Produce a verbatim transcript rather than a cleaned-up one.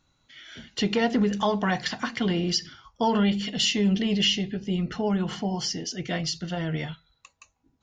Together with Albrecht Achilles, Ulrich assumed leadership of the imperial forces against Bavaria.